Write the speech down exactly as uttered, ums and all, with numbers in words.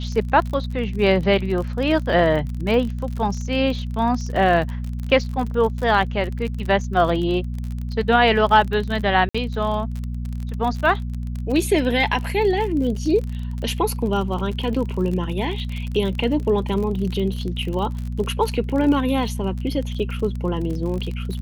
je sais pas trop ce que je lui vais lui offrir, euh, mais il faut penser, je pense, euh, qu'est-ce qu'on peut offrir à quelqu'un qui va se marier, ce dont elle aura besoin dans la maison. Tu penses pas? Oui, c'est vrai. Après, là, je me dis, je pense qu'on va avoir un cadeau pour le mariage et un cadeau pour l'enterrement de vie de jeune fille, tu vois. Donc, je pense que pour le mariage, ça va plus être quelque chose pour la maison, quelque chose